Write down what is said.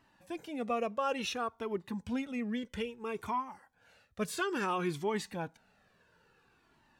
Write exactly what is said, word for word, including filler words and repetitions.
thinking about a body shop that would completely repaint my car. But somehow his voice got